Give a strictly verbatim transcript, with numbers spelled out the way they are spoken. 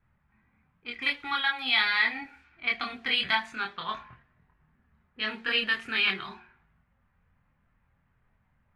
I-click mo lang yan, etong three dots na to. Yung three dots na yan, oh.